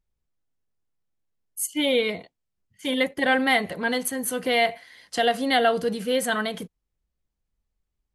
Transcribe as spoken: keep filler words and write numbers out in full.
Sì, sì, letteralmente, ma nel senso che, cioè, alla fine l'autodifesa non è che